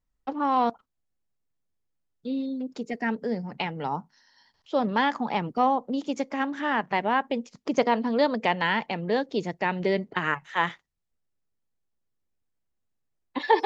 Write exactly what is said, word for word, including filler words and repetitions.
แล้วพออืมกิจกรรมอื่นของแอมเหรอส่วนมากของแอมก็มีกิจกรรมค่ะแต่ว่าเป็นกิจกรรมทางเลือกเหมือนกันนะแอมเลือกกิจกรรมเดินป่าค่ะ